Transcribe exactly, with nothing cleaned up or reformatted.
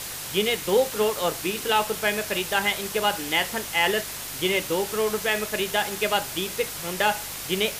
जिन्हें दो करोड़ और बीस लाख रुपए में खरीदा है। इनके बाद नेथन एलिस जिन्हें दो करोड़ रुपए में खरीदा। इनके बाद दीपक होंडा जिन्हें